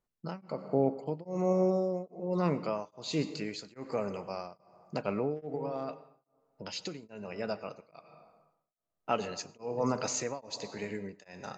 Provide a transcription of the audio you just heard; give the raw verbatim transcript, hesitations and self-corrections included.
なんかこう、子供をなんか欲しいっていう人でよくあるのが、なんか老後が、なんか一人になるのが嫌だからとか、あるじゃないですか。老後なんか世話をしてくれるみたいな。